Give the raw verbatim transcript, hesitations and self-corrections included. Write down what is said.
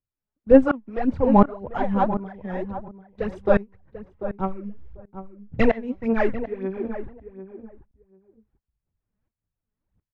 there's a mental model I have in my head, just like, just like, um, um, in anything I do,